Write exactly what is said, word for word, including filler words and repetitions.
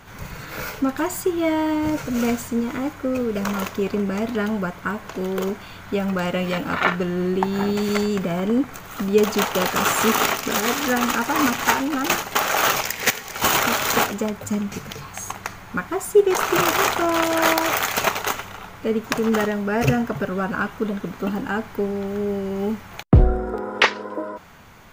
Makasih ya pendasinya aku udah mau kirim barang buat aku, yang barang yang aku beli, dan dia juga kasih barang apa makanan kayak jajan gitu guys. Makasih Destinya juga udah dikirim barang-barang keperluan aku dan kebutuhan aku.